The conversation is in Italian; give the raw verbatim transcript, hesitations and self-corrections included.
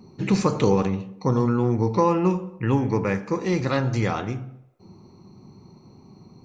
Tuffatori, con un lungo collo, lungo becco e grandi ali.